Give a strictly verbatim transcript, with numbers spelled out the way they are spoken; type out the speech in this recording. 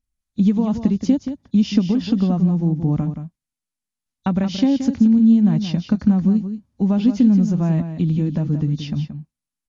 Его авторитет еще больше головного убора. Обращаются к нему не иначе, как на «вы», уважительно называя Ильей Давыдовичем.